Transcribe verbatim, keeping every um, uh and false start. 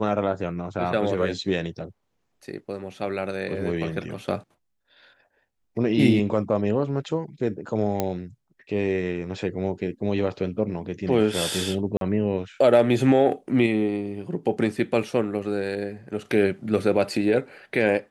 buena relación, ¿no? O sea, os lleváis bien y tal. Sí, podemos hablar de, Pues de muy bien, cualquier tío. cosa. Bueno, y en Y cuanto a amigos, macho, que como que no sé, cómo que cómo llevas tu entorno, ¿qué tienes? O sea, ¿tienes un pues grupo de amigos? ahora mismo mi grupo principal son los de los que los de bachiller, que